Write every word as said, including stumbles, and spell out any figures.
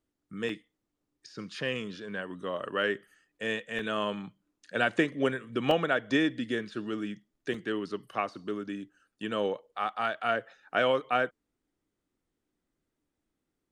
make some change in that regard, right? And and um and I think when it, the moment I did begin to really think there was a possibility, you know, I I I I, I